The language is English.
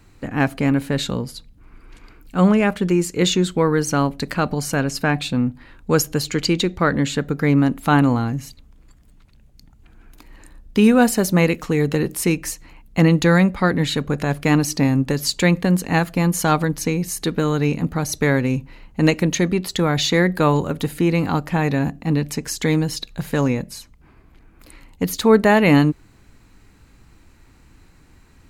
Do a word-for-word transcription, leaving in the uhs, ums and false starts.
Afghan officials. Only after these issues were resolved to Kabul's satisfaction was the Strategic Partnership Agreement finalized. The U S has made it clear that it seeks an enduring partnership with Afghanistan that strengthens Afghan sovereignty, stability, and prosperity, and that contributes to our shared goal of defeating al-Qaeda and its extremist affiliates. It's toward that end